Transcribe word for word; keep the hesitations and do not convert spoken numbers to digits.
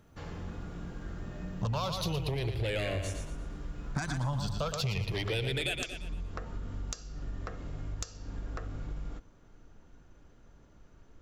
Lamar's two and three in the playoffs. Patrick Mahomes is thirteen and three, but I mean they got.